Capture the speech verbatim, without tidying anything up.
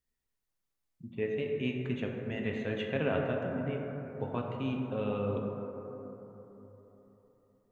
जैसे एक जब मैं रिसर्च कर रहा था तो मैंने बहुत ही अ